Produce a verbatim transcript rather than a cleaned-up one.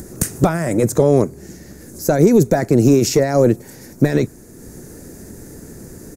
bang, it's gone. So he was back in here, showered, manic.